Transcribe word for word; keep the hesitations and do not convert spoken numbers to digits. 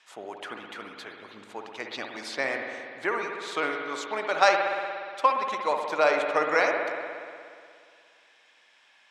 for twenty twenty-two. Looking forward to catching up with Sam very soon this morning. But hey, time to kick off today's program.